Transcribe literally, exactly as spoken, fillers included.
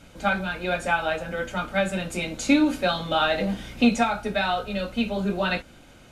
Talking about U S allies under a Trump presidency and to film Mud, yeah. he talked about, you know, people who'd want to